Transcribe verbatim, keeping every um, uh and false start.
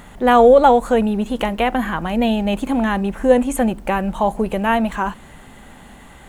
แล้วเราเคยมีวิธีการแก้ปัญหาไหมในในที่ทำงานมีเพื่อนที่สนิทกันพอคุยกันได้ไหมคะ